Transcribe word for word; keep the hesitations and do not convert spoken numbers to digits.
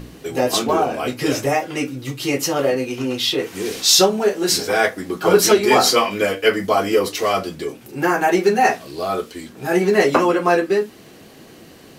They That's why, like because that. that nigga, you can't tell that nigga he ain't shit. Yeah. Somewhere, listen. Exactly, because he did why. something that everybody else tried to do. Nah, not even that. A lot of people. Not even that. You know what it might have been?